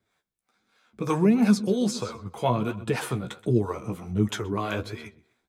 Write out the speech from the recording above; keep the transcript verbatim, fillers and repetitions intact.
But the ring has also acquired a definite aura of notoriety.